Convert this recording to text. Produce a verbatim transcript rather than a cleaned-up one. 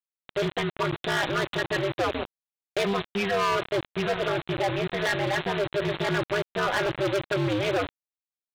en tan corta nuestro territorio. Hemos sido testigos de los hostigamientos y la amenaza de que se han opuesto a los proyectos mineros.